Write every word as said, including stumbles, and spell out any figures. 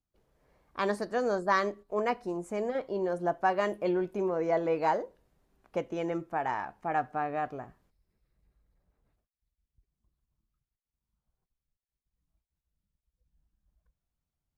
A nosotros nos dan una quincena y nos la pagan el último día legal que tienen para, para pagarla.